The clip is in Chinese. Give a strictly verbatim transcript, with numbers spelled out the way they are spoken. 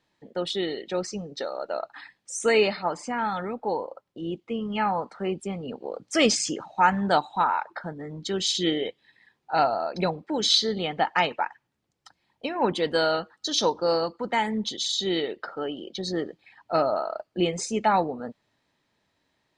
都是周信哲的，所以好像如果一定要推荐你我最喜欢的话，可能就是呃永不失联的爱吧。因为我觉得这首歌不单只是可以就是呃联系到我们